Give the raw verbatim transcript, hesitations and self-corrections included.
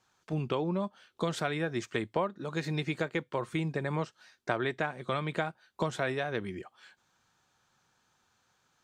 punto uno con salida DisplayPort, lo que significa que por fin tenemos tableta económica con salida de vídeo.